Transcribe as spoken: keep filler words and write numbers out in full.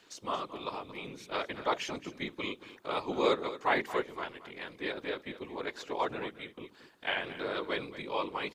Ismailullah means uh, introduction to people uh, who were a pride for humanity, and they are, they are people who are extraordinary people. And uh, when the Almighty